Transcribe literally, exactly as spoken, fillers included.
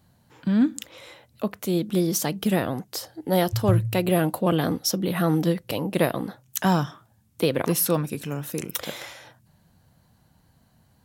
Mm. Och det blir ju så här grönt. När jag torkar grönkålen så blir handduken grön. Ah, det är bra. Det är så mycket klorofyll typ.